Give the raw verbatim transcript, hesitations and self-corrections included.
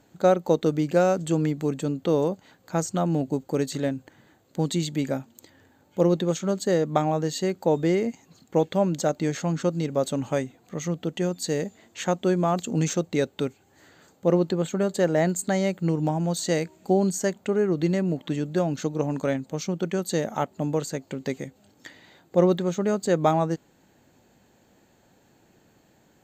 সরকার কত বিঘা জমি পর্যন্ত খাজনা মওকুফ করেছিলেন? পঁচিশ বিঘা। পরবর্তী প্রশ্ন হচ্ছে বাংলাদেশে কবে প্রথম জাতীয় সংসদ নির্বাচন হয়? প্রশ্ন উত্তরটি হচ্ছে সাতই মার্চ উনিশশো তিয়াত্তর। পরবর্তী প্রশ্নটি হচ্ছে ল্যান্স নায়েক নূর মোহাম্মদ শেখ কোন সেক্টরের অধীনে মুক্তিযুদ্ধে অংশগ্রহণ করেন? প্রশ্ন উত্তরটি হচ্ছে আট নম্বর সেক্টর থেকে। পরবর্তী প্রশ্নটি হচ্ছে বাংলাদেশ